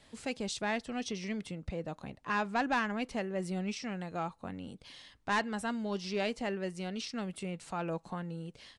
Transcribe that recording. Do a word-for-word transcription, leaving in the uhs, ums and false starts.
کشورتون رو چجوری میتونید پیدا کنید؟ اول برنامه تلویزیونیشون رو نگاه کنید، بعد مثلا مجریای تلویزیونیشون رو میتونید فالو کنید،